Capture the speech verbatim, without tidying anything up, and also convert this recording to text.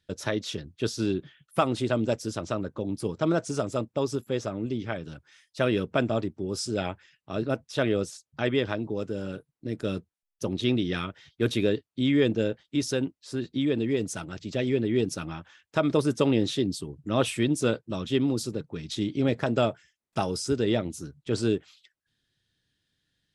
猜拳，就是放弃他们在职场上的工作。他们在职场上都是非常厉害的，像有半导体博士啊，啊，那像有 I B M 韩国的那个总经理啊，有几个医院的医生是医院的院长啊，几家医院的院长啊，他们都是中年信主，然后循着老金牧师的轨迹，因为看到导师的样子，就是